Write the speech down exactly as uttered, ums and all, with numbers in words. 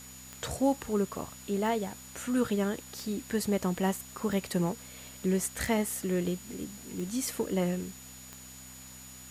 trop pour le corps. Et là, il n'y a plus rien qui peut se mettre en place correctement. Le stress, le, les, les, le, dyspho, le,